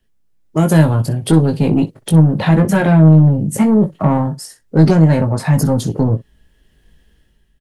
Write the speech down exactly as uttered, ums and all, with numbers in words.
맞아요, 맞아요. 좀 이렇게 위 좀 다른 사람 생 어 의견이나 이런 거 잘 들어주고